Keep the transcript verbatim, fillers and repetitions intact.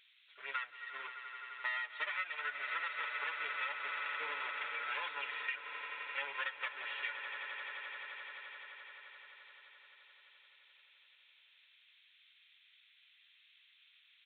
مسؤولين عن السيوله. فبصراحه انا بالنسبه لي اختلاف المواقف الشغل هيوصل للسيف، انا ما برجحوش يعني.